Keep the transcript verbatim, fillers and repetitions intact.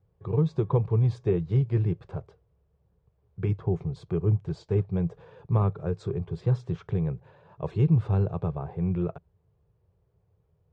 größte Komponist, der je gelebt hat. Beethovens berühmtes Statement mag allzu enthusiastisch klingen, auf jeden Fall aber war Händel